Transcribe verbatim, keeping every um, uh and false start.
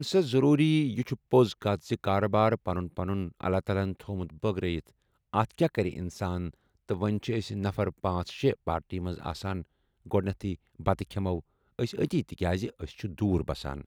سا ضروٗری یہِ چھُ پوٚز کَتھ زِ کارٕبار پَنُن پَنُن اللہ تعالیٰ ہن تھوٚومُت بٲگرٲیِتھ اَتھ کیاہ کَرِ اِنسان تہٕ وۄنۍ چھِ أسۍ نفر پانٛژھ شےٚ پارٹی منٛز آسان گۄڈنٮ۪تھٕے بَتہٕ کھٮ۪مو أسۍ أتی تِکیٛازِ أسۍ چھِ دوٗر بَسان۔